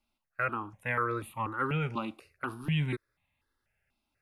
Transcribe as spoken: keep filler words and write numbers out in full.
I don't know. They are really fun. I really like. I really